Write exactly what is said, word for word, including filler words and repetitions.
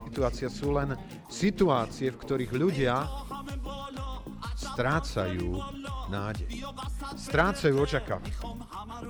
Situácia sú len situácie, v ktorých ľudia strácajú nádej. Strácajú očakávanie.